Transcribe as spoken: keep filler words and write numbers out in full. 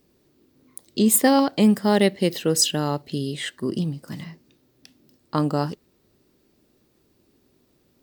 عیسی انکار پطرس را پیشگویی می کند. آنگاه